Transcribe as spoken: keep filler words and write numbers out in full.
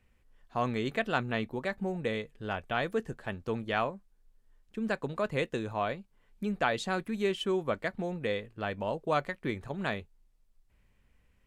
Họ nghĩ cách làm này của các môn đệ là trái với thực hành tôn giáo. Chúng ta cũng có thể tự hỏi, nhưng tại sao Chúa Giêsu và các môn đệ lại bỏ qua các truyền thống này?